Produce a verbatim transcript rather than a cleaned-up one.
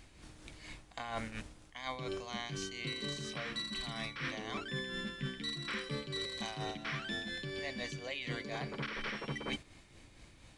Um, hourglass is slow time down. Uh, then there's a laser gun.